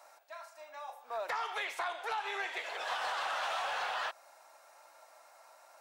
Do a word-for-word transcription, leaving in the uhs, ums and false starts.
Dustin Hoffman! Don't be so bloody ridiculous!